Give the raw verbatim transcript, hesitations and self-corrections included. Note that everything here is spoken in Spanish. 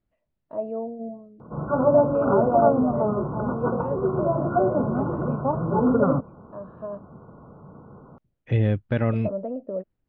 hay un parque nacional que fueron supuestamente poder escalar esto. Ajá. Eh, pero, Esta montaña estuvo.